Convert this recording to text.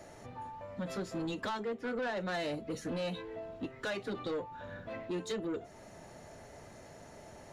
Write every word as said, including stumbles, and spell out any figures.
まあ、そうですね、にかげつぐらい前ですね。一回ちょっと YouTube